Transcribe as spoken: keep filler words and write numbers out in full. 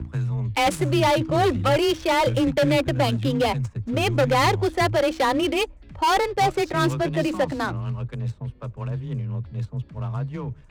S B I कोल बड़ी शैल internet banking है। मैं बगैर कुसै परेशानी दे फौरन पैसे ट्रांसफर करी सकना।